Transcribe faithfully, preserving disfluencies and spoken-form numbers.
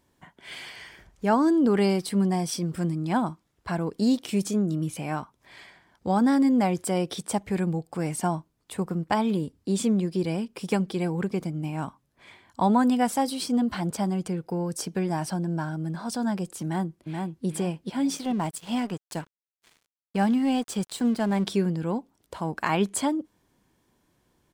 여은 노래 주문하신 분은요, 바로 이규진 님이세요. 원하는 날짜에 기차표를 못 구해서 조금 빨리 이십육 일에 귀경길에 오르게 됐네요. 어머니가 싸주시는 반찬을 들고 집을 나서는 마음은 허전하겠지만 이제 현실을 맞이해야겠죠. 연휴에 재충전한 기운으로 더욱 알찬